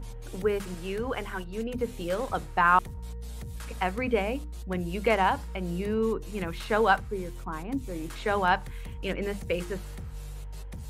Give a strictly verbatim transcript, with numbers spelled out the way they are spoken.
with you and how you need to feel about every day when you get up and you, you know, show up for your clients, or you show up, you know, in the spaces